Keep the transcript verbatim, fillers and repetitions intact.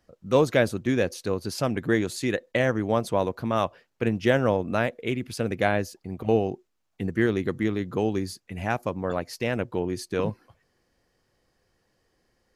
those guys will do that still to some degree. You'll see that every once in a while they'll come out. But in general, eighty percent of the guys in goal in the beer league are beer league goalies, and half of them are like stand-up goalies still.